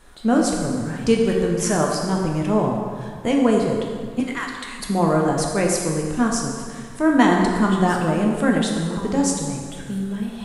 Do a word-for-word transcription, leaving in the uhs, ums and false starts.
Most of them did with themselves nothing at all. They waited, in attitudes more or less gracefully passive, for a man to come that way and furnish them with a destiny.